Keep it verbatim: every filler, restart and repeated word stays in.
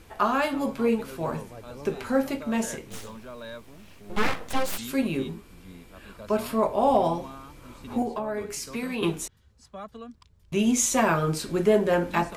I will bring forth the perfect message, not just for you, but for all who are experiencing these sounds within them at